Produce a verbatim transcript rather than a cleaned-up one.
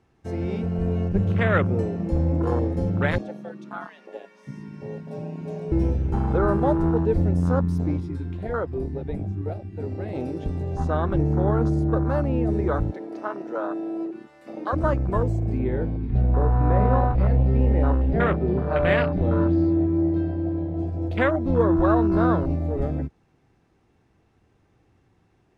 See the caribou. Brachyphotarindus. There are multiple different subspecies of caribou living throughout their range, some in forests, but many on the Arctic tundra. Unlike most deer, both male and female caribou have antlers. Caribou are well known for